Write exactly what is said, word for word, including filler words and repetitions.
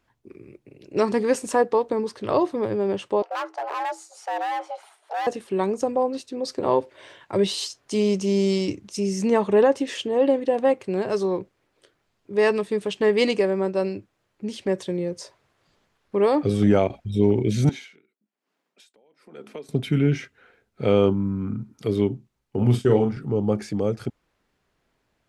Nach einer gewissen Zeit baut man Muskeln auf, wenn man immer mehr Sport macht, dann alles ist ja relativ, relativ langsam bauen sich die Muskeln auf. Aber ich, die, die, die sind ja auch relativ schnell dann wieder weg, ne? Also werden auf jeden Fall schnell weniger, wenn man dann nicht mehr trainiert, oder? Also ja, also es ist nicht, es dauert schon etwas natürlich. Ähm, also man muss ja auch nicht immer maximal trainieren.